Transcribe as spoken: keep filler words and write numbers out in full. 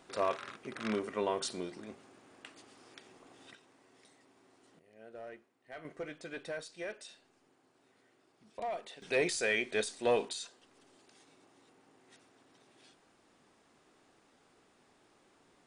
top, you can move it along smoothly. And I haven't put it to the test yet, but they say this floats.